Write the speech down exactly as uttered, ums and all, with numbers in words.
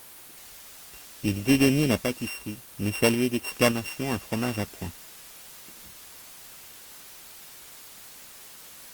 Il dédaignait la pâtisserie, mais saluait d'exclamations un fromage à point.